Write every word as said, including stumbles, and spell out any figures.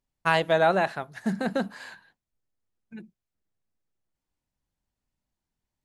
ทายไปแล้วแหละครับ